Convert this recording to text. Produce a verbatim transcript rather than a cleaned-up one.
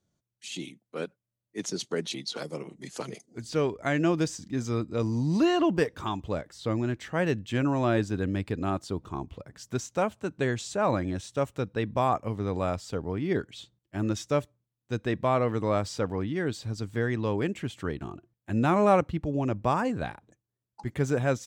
sheet, but it's a spreadsheet, so I thought it would be funny. So I know this is a, a little bit complex, so I'm going to try to generalize it and make it not so complex. The stuff that they're selling is stuff that they bought over the last several years. And the stuff that they bought over the last several years has a very low interest rate on it. And not a lot of people want to buy that because it has